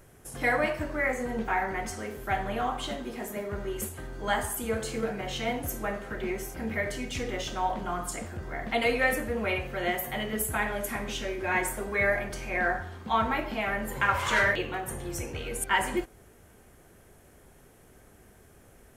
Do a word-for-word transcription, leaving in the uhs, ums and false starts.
Caraway cookware is an environmentally friendly option because they release less C O two emissions when produced compared to traditional nonstick cookware. I know you guys have been waiting for this, and it is finally time to show you guys the wear and tear on my pans after eight months of using these. As you can